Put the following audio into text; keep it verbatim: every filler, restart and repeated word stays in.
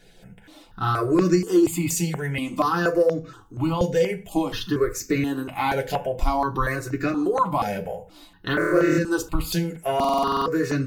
Uh, will the A C C remain viable? Will they push to expand and add a couple power brands to become more viable? Everybody's in this pursuit of vision